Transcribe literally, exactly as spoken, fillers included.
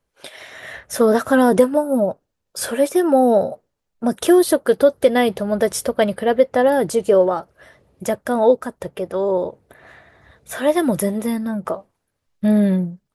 そう、だからでも、それでも、まあ、教職取ってない友達とかに比べたら授業は若干多かったけど、それでも全然なんか、うん。